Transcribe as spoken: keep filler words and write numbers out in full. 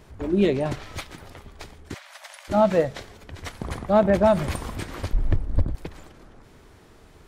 गोली है क्या? कहाँ पे कहाँ पे कहाँ पे